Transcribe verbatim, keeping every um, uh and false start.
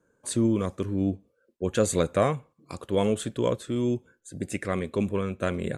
na trhu počas leta, aktuálnu situáciu s bicyklami, komponentami a